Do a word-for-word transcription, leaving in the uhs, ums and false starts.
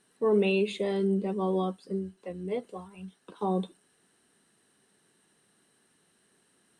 formation develops in the midline, called